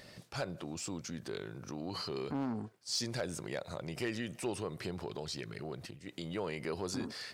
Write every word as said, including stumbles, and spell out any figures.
判读数据的人如何，嗯，心态是怎么样哈？你可以去做出很偏颇的东西也没问题，去引用一个，或是